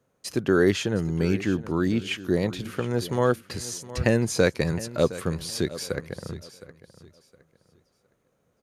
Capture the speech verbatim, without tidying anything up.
The duration of major breach granted from this morph to ten seconds, up from six seconds.